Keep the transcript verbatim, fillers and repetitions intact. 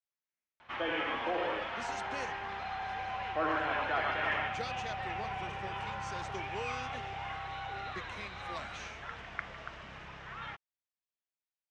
This is big. John chapter one, verse fourteen says, the Word became flesh.